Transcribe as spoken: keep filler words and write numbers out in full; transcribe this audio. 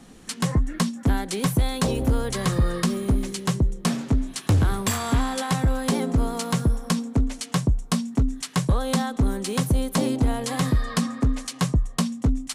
Tàdí sẹ́yìn kò dẹ̀ wọlé. Àwọn aláròyé ń bọ̀. Ó yá gbọ̀ndí títí dalẹ̀.